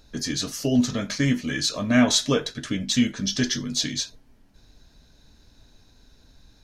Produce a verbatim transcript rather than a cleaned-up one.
it is of Thornton and Cleveleys are now split between two constituencies.